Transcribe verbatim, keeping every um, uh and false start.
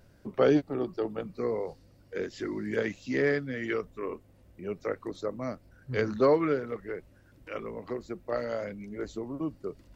El país, pero te aumentó eh, seguridad, higiene y otros y otras cosas más. Uh-huh. El doble de lo que a lo mejor se paga en ingreso bruto.